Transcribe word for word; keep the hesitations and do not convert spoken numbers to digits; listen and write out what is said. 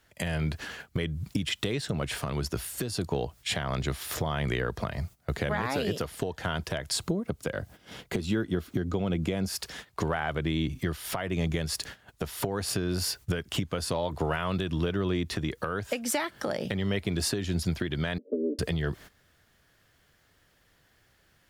and made each day so much fun was the physical challenge of flying the airplane. Okay, I mean, right. it's, a, it's a full contact sport up there because you're you're you're going against gravity. You're fighting against the forces that keep us all grounded literally to the earth. Exactly. And you're making decisions in three dimensions, and you're